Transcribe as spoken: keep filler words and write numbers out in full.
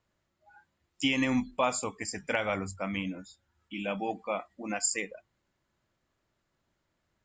Tiene un paso que se traga los caminos, y la boca una seda.